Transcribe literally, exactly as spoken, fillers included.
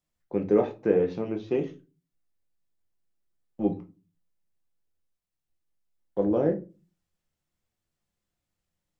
كنت رحت شرم الشيخ وب... والله